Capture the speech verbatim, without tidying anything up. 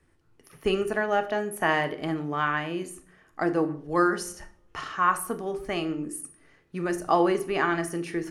Things that are left unsaid and lies are the worst possible things. You must always be honest and truthful